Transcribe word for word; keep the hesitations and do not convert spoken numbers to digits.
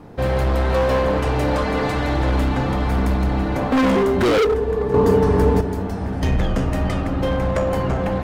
Good.